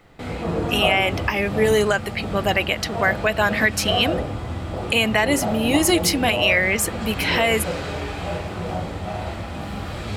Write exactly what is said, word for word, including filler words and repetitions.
and I really love the people that I get to work with on her team. And that is music to my ears because